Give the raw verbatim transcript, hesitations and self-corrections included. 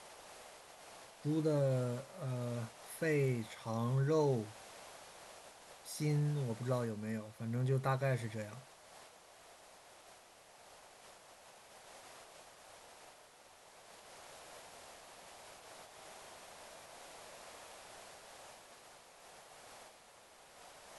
猪的呃肺、肠、肉、心，我不知道有没有，反正就大概是这样。